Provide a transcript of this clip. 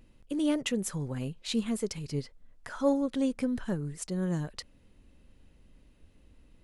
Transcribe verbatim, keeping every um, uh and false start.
In the entrance hallway, she hesitated, coldly composed and alert.